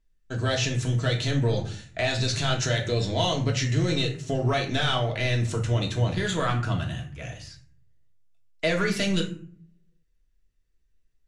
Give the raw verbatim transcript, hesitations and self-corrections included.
aggression from Craig Kimbrell as this contract goes along, but you're doing it for right now and for twenty twenty. Here's where I'm coming at, guys. Everything that